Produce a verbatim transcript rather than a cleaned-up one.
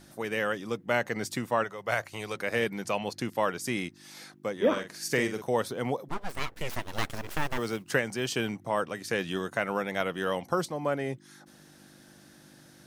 halfway there, you look back and it's too far to go back, and you look ahead and it's almost too far to see. But you're yeah. like, stay the course. And what, what was that piece of it like? I'm sure there was a transition part, like you said, you were kind of running out of your own personal money.